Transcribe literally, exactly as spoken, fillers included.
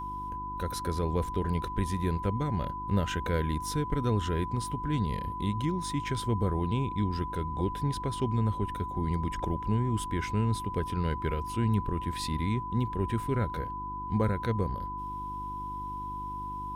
Как сказал во вторник президент Обама, наша коалиция продолжает наступление. ИГИЛ сейчас в обороне и уже как год не способна на хоть какую-нибудь крупную и успешную наступательную операцию ни против Сирии, ни против Ирака. Барак Обама.